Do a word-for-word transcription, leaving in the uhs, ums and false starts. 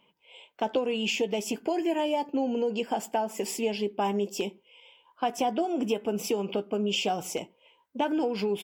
который еще до сих пор, вероятно, у многих остался в свежей памяти, хотя дом, где пансион тот помещался, давно уже